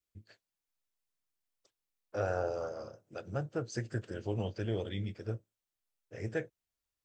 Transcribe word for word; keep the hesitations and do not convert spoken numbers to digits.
آه لما انت مسكت التليفون وقلت لي وريني كده، لقيتك